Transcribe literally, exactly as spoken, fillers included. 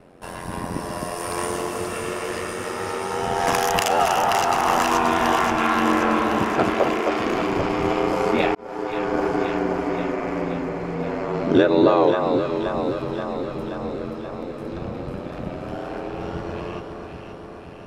Little low.